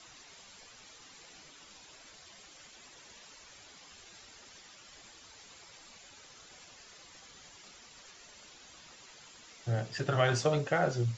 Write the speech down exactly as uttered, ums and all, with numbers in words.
É, você trabalha só em casa?